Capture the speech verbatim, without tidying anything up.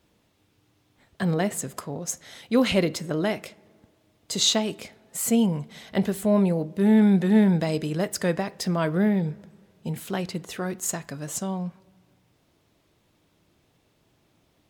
Unless, of course, you're headed to the Lek to shake, sing, and perform your boom, boom, baby, let's go back to my room, inflated throat sack of a song.